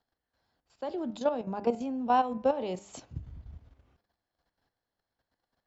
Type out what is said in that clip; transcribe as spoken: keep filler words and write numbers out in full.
салют джой магазин wildberries